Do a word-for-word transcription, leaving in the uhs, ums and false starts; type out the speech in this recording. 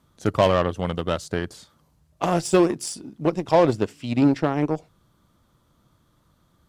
So Colorado is one of the best states. Uh, so it's what they call it is the feeding triangle.